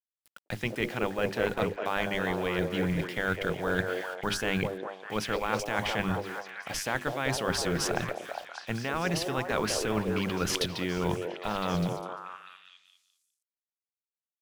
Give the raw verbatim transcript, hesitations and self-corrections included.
I think they kind of lent a, a binary way of viewing the character, where we're saying, was her last action a sacrifice or a suicide? And now I just feel like that was so needless to do. Um,